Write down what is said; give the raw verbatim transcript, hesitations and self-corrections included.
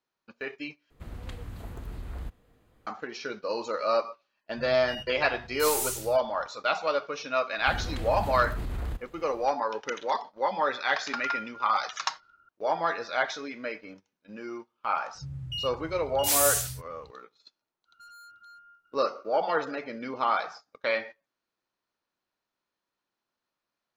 fifty. I'm pretty sure those are up. And then they had a deal with Walmart. So that's why they're pushing up. And actually Walmart, if we go to Walmart real quick, Walmart is actually making new highs. Walmart is actually making new highs. So if we go to Walmart, well, where's, look, Walmart is making new highs, okay?